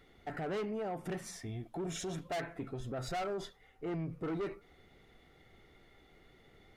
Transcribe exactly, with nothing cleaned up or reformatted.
La academia ofrece cursos prácticos basados en proyectos